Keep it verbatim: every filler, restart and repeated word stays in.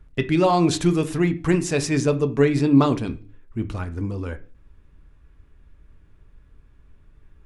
"It belongs to the three princesses of the Brazen Mountain," replied the miller.